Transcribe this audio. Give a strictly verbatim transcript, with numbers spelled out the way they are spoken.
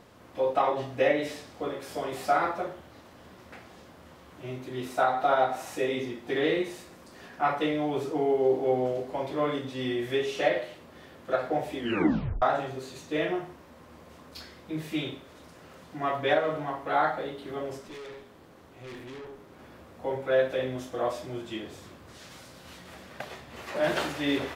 total de dez conexões SATA, entre SATA seis e três. Ah, tem os, o, o controle de V check para conferir as imagens do sistema. Enfim, uma bela de uma placa aí que vamos ter review completa aí nos próximos dias. Antes de